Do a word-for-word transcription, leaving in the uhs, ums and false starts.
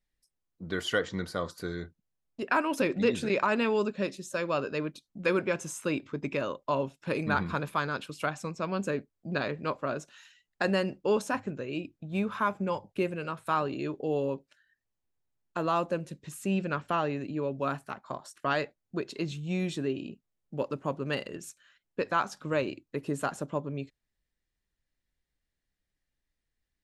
they're stretching themselves to. And also, literally, it. I know all the coaches so well that they would they wouldn't be able to sleep with the guilt of putting that mm-hmm. kind of financial stress on someone. So no, not for us. And then, or secondly, you have not given enough value or allowed them to perceive enough value that you are worth that cost, right? Which is usually what the problem is. But that's great, because that's a problem you